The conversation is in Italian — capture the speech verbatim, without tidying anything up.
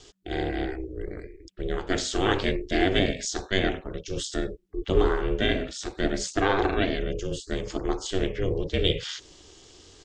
Ehm, quindi una persona che deve sapere con le giuste domande, saper estrarre le giuste informazioni più utili